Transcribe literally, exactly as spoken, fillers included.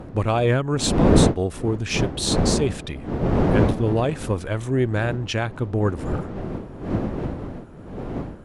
but I am responsible for the ship's safety and the life of every man jack aboard of her.